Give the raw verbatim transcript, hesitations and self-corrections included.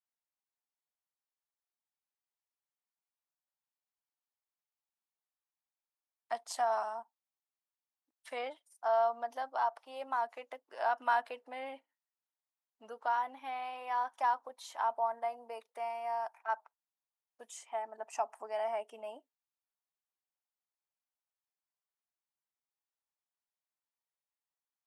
अच्छा, फिर अ, मतलब आपकी ये मार्केट, आप मार्केट में दुकान है या क्या, कुछ आप ऑनलाइन बेचते हैं या आप कुछ है, मतलब शॉप वगैरह है कि नहीं?